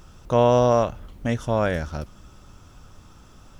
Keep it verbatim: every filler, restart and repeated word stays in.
ก็ไม่ค่อยอะครับ